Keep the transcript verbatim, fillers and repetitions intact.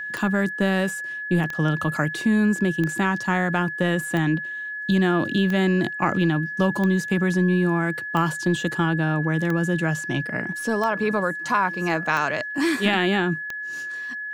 covered this. You had political cartoons making satire about this. And, you know, even, you know, local newspapers in New York, Boston, Chicago, where there was a dressmaker. So a lot of people were talking about it. Yeah, yeah.